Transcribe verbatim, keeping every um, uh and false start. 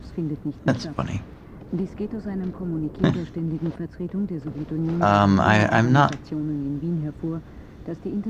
Findet nicht That's funny. Dies geht aus einem Kommuniqué der ständigen Vertretung der Sowjetunion um, I, I'm not... Stationen in Wien hervor, dass die